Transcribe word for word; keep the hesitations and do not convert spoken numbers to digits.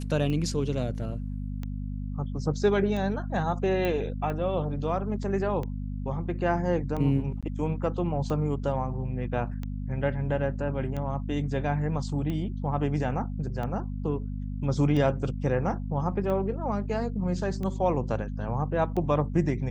हफ्ता रहने की सोच रहा था। हाँ तो सबसे बढ़िया है ना, यहाँ पे आ जाओ, हरिद्वार में चले जाओ। वहाँ पे क्या है, एकदम हम्म। मई जून का तो मौसम ही होता है वहाँ घूमने का। ठंडा ठंडा रहता है, बढ़िया। वहाँ पे एक जगह है मसूरी, वहाँ पे भी जाना, जब जाना तो मसूरी याद रखे रहना। वहाँ पे जाओगे ना, वहाँ क्या है, हमेशा स्नोफॉल होता रहता है, वहाँ पे आपको बर्फ भी देखने